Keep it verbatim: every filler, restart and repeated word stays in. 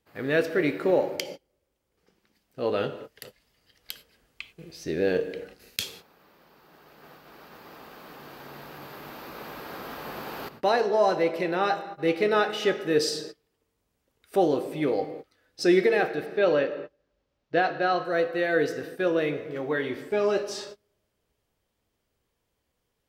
I mean, that's pretty cool. Hold on. Let's see that. By law, they cannot they cannot ship this full of fuel. So you're going to have to fill it. That valve right there is the filling, you know, where you fill it.